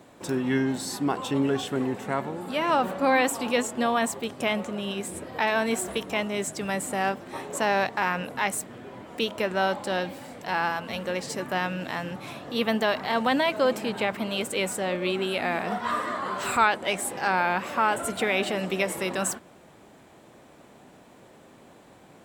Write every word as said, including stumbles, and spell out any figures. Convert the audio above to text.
To use much English when you travel? Yeah, of course, because no one speaks Cantonese. I only speak Cantonese to myself, so um, I speak a lot of um, English to them. And even though uh, when I go to Japanese, it's a really uh, hard, uh, hard situation because they don't speak